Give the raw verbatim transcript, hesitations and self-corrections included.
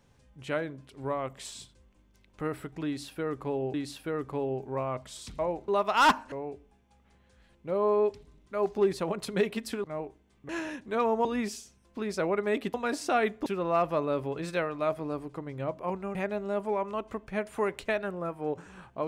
Giant rocks. Perfectly spherical. These spherical rocks. Oh, lava. Ah! Oh. No. No, please. I want to make it to the... No. No, please. Please, I want to make it on my side to the lava level. Is there a lava level coming up? Oh, no. Cannon level? I'm not prepared for a cannon level. Oh.